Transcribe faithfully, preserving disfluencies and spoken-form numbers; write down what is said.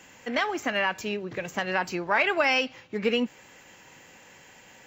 And then we send it out to you. We're going to send it out to you right away. You're getting